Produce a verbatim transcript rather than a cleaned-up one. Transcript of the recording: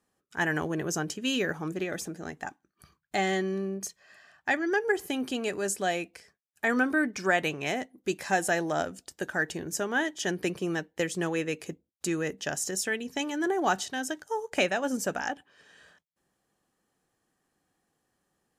I don't know, when it was on T V or home video or something like that. And I remember thinking it was like, I remember dreading it because I loved the cartoon so much and thinking that there's no way they could do it justice or anything. And then I watched it and I was like, oh, okay, that wasn't so bad.